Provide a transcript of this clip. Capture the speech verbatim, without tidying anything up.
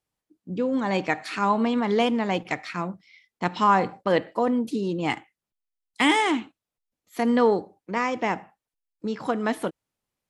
ยุ่งอะไรกับเขาไม่มาเล่นอะไรกับเขาแต่พอเปิดก้นทีเนี่ยอ่าสนุกได้แบบมีคนมาสน